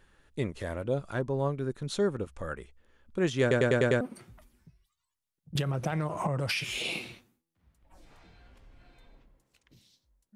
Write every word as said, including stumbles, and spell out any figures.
In Canada, I belong to the Conservative Party, but as yet... Yamatano Orochi.